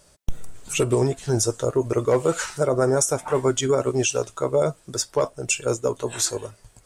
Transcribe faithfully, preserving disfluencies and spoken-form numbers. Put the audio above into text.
Żeby uniknąć zatorów drogowych, Rada Miasta wprowadziła również dodatkowe, bezpłatne przejazdy autobusowe.